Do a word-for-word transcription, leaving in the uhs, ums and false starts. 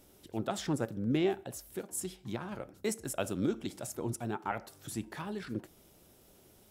Und das schon seit mehr als vierzig Jahren. Ist es also möglich, dass wir uns einer Art physikalischen